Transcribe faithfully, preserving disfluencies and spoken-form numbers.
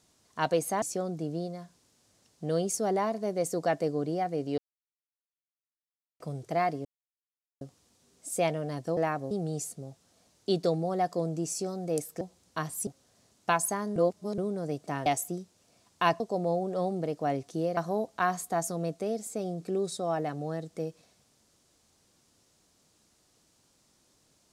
A pesar de la misión divina, no hizo alarde de su categoría de Dios. Al contrario, se anonadó a sí mismo y tomó la condición de esclavo, así pasando por uno de tal. Y así, actuó como un hombre cualquiera, bajó hasta someterse incluso a la muerte.